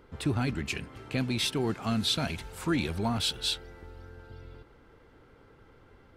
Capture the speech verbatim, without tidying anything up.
to hydrogen can be stored on site free of losses.